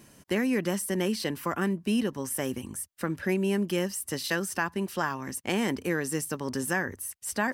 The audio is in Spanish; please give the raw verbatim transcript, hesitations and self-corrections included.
They're your destination for unbeatable savings, from premium gifts to show-stopping flowers and irresistible desserts. Start